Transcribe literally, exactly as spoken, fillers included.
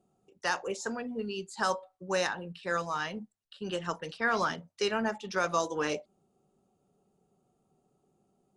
That way, someone who needs help way out in Caroline can get help in Caroline. They don't have to drive all the way.